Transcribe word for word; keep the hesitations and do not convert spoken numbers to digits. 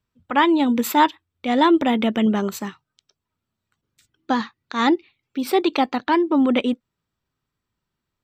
peran yang besar dalam peradaban bangsa. Bahkan bisa dikatakan pemuda itu